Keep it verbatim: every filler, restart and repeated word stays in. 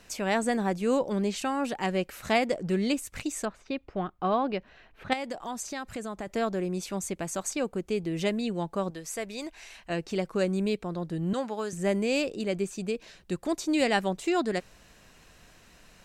Sur AirZen Radio, on échange avec Fred de l'esprit sorcier point org. Fred, ancien présentateur de l'émission C'est pas sorcier, aux côtés de Jamy ou encore de Sabine, euh, qu'il a co-animé pendant de nombreuses années. Il a décidé de continuer à l'aventure de la